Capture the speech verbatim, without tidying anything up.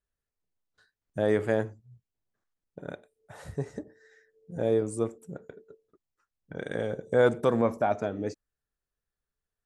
ايوه فاهم. ايوه بالظبط. آه، التربه بتاعته يعني ماشي.